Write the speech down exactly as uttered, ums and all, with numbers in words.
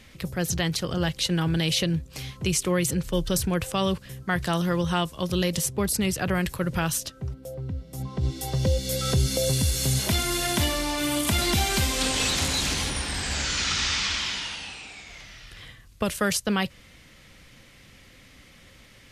a presidential election nomination. These stories in full plus more to follow. Mark Gallagher will have all the latest sports news at around quarter past. But first, the mic.